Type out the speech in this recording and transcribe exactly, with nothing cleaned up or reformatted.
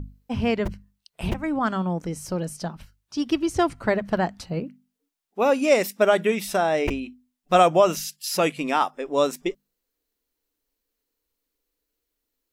ahead of everyone on all this sort of stuff. Do you give yourself credit for that too? Well, yes, but I do say, but I was soaking up. It was a bit